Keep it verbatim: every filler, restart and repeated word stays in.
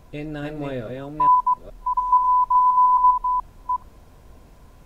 N nine Y O, é um